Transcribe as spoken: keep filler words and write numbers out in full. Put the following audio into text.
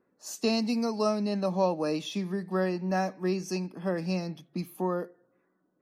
Standing alone in the hallway, she regretted not raising her hand before